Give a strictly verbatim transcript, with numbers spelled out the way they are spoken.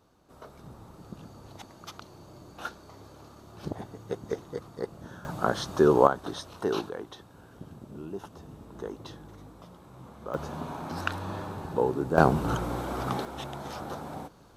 I still like this tailgate, lift gate, but load it down.